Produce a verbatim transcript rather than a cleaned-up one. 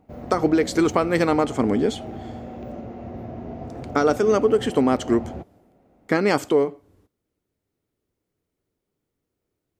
Τα έχω μπλέξει, τέλος πάντων έχει ένα μάτσο εφαρμογές. Αλλά θέλω να πω το εξής, το Match Group κάνει αυτό